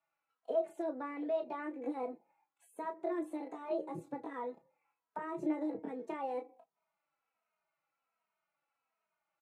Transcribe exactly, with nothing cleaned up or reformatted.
एक सौ बानवे डाकघर, सत्रह सरकारी अस्पताल, पांच नगर पंचायत,